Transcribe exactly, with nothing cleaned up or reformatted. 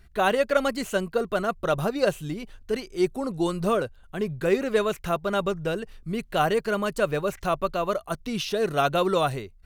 कार्यक्रमाची संकल्पना प्रभावी असली तरी एकूण गोंधळ आणि गैरव्यवस्थापनाबद्दल मी कार्यक्रमाच्या व्यवस्थापकावर अतिशय रागावलो आहे.